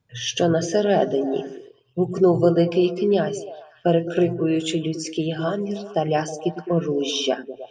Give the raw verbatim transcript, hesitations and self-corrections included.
Що на середині? Гукнув Великий князь, перекрикуючи людський гамір та ляскіт оружжя.